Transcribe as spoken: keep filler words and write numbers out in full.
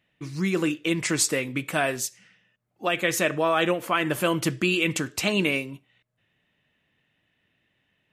really interesting because, like I said, while I don't find the film to be entertaining,